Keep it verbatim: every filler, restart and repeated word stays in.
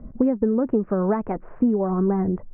We have been looking for a wreck at sea or on land.